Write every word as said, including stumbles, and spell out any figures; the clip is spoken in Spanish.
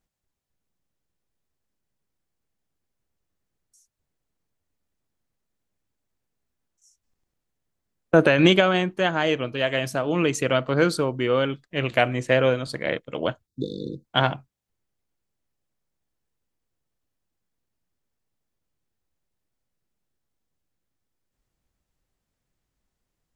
O sea, técnicamente, ajá, y de pronto ya que en Sagún le hicieron el proceso, se volvió el, el carnicero de no sé qué, pero bueno, ajá.